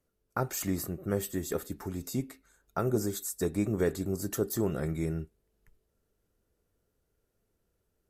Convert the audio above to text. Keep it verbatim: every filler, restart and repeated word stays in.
Abschließend möchte ich auf die Politik angesichts der gegenwärtigen Situation eingehen.